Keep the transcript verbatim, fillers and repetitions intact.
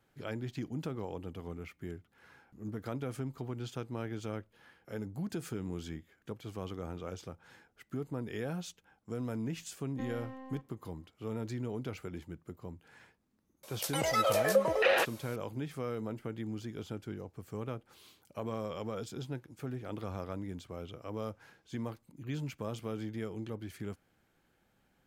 eigentlich die untergeordnete Rolle spielt. Ein bekannter Filmkomponist hat mal gesagt, eine gute Filmmusik, ich glaube, das war sogar Hans Eisler, spürt man erst, wenn man nichts von ihr mitbekommt, sondern sie nur unterschwellig mitbekommt. Das stimmt zum Teil, zum Teil auch nicht, weil manchmal die Musik ist natürlich auch befördert. Aber, aber es ist eine völlig andere Herangehensweise. Aber sie macht Riesenspaß, weil sie dir unglaublich viele